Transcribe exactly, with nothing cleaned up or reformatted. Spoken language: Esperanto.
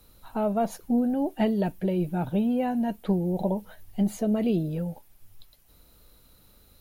Havas unu el la plej varia naturo en Somalio.